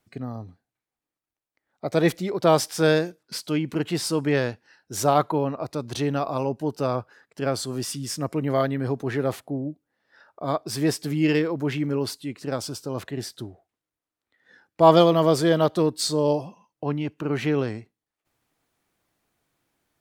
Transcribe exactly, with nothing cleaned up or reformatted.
k nám. A tady v té otázce stojí proti sobě zákon a ta dřina a lopota, která souvisí s naplňováním jeho požadavků, a zvěst víry o boží milosti, která se stala v Kristu. Pavel navazuje na to, co oni prožili.